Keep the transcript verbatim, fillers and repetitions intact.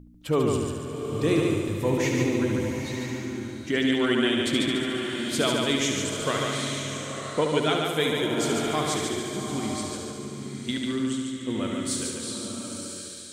Tozer Daily Devotional Readings. January nineteenth, Salvation's Price. But without faith it is impossible to please Him. Hebrews eleven six.